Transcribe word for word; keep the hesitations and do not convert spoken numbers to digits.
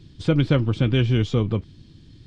seventy-seven percent this year. So the